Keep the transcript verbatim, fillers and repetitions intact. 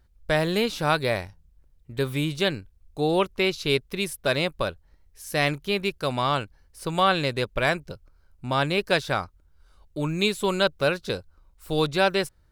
पैह्‌लें शा गै डिवीजन, कोर ते क्षेत्री स्तरें पर सैनकें दी कमान सम्हालने दे परैंत्त, मानेकशा उन्नी सौ न्हत्तर च फौजा दे